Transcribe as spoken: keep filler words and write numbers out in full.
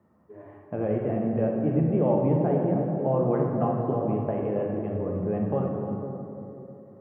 Right, and uh, is it the obvious idea or what is not so obvious idea that we can go into? And for